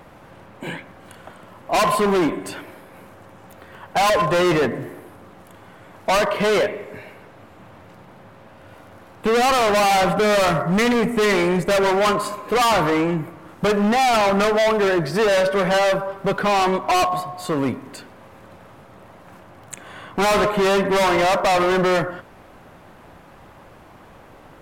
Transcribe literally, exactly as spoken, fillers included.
Obsolete, outdated, archaic. Throughout our lives, there are many things that were once thriving, but now no longer exist or have become obsolete. When I was a kid growing up, I remember